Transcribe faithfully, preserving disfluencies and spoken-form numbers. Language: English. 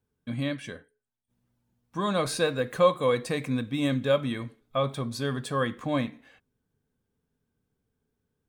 New Hampshire. Bruno said that Coco had taken the B M W out to Observatory Point